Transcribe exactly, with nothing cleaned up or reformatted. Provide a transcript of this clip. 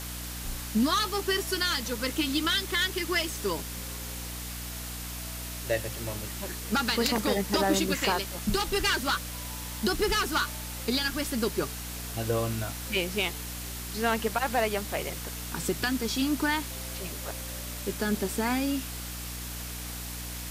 Nuovo personaggio, perché gli manca anche questo. Dai, facciamo un va bene, let's go. Doppio cinque stelle. Doppio Kazuha. Doppio Kazuha. Eliana, questo è doppio. Madonna. Sì, sì. Ci sono anche Barbara e Yanfei dentro. A settantacinque. cinque. settantasei.